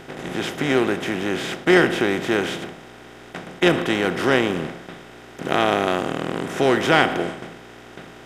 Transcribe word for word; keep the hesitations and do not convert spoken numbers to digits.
You just feel that you're just spiritually just empty or drained. Uh, for example,